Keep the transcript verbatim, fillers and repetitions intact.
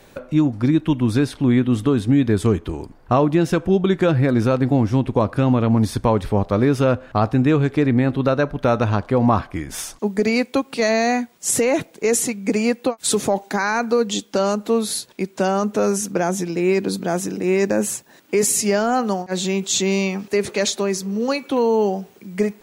e o Grito dos Excluídos dois mil e dezoito. A audiência pública, realizada em conjunto com a Câmara Municipal de Fortaleza, atendeu o requerimento da deputada Raquel Marques. O grito quer ser esse grito sufocado de tantos e tantas brasileiros, brasileiras. Esse ano a gente teve questões muito gritantes